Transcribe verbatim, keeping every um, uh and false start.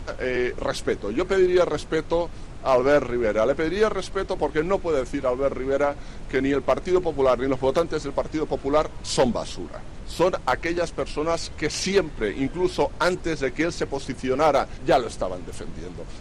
eh, respeto. Yo pediría respeto a Albert Rivera. Le pediría respeto porque no puede decir Albert Rivera que ni el Partido Popular ni los votantes del Partido Popular son basura. Son aquellas personas que siempre, incluso antes de que él se posicionara, ya lo estaban defendiendo.